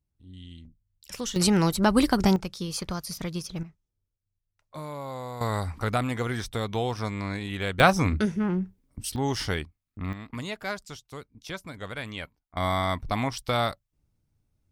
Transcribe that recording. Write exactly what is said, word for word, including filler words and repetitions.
И... Слушай, Дим, ну у тебя были когда-нибудь такие ситуации с родителями? Когда мне говорили, что я должен или обязан? Угу. Слушай, мне кажется, что, честно говоря, нет. Потому что